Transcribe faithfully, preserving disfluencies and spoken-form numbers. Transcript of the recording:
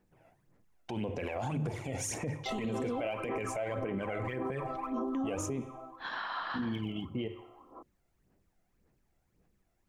tú no te levantes. Tienes que esperarte que salga primero el jefe no. y así. Y, y